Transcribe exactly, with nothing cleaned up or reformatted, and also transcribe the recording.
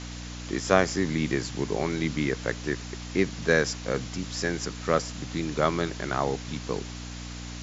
Decisive leaders would only be effective if there's a deep sense of trust between government and our people.